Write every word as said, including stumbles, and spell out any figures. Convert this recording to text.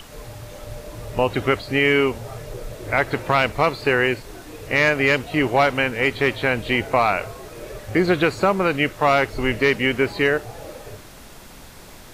Multi-Equip's new Active Prime Pump Series, and the M Q Whiteman H H N G five. These are just some of the new products that we've debuted this year.